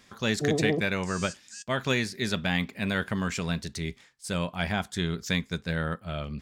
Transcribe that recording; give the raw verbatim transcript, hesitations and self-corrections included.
Barclays could take that over, but Barclays is a bank and they're a commercial entity. So I have to think that they're um,